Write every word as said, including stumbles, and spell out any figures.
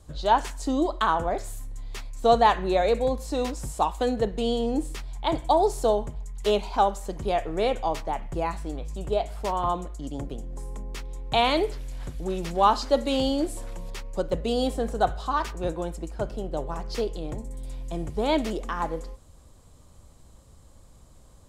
just two hours so that we are able to soften the beans, and also it helps to get rid of that gassiness you get from eating beans. And we wash the beans, put the beans into the pot we're going to be cooking the wache in, and then we added